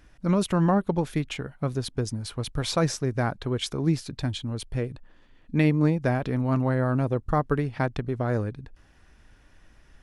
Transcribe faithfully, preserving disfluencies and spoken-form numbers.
The most remarkable feature of this business was precisely that to which the least attention was paid, namely that in one way or another property had to be violated.